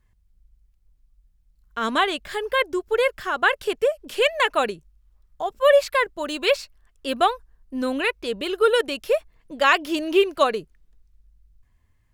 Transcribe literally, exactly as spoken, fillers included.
আমার এখানকার দুপুরের খাবার খেতে ঘেন্না করে। অপরিষ্কার পরিবেশ এবং নোংরা টেবিলগুলো দেখে গা ঘিনঘিন করে।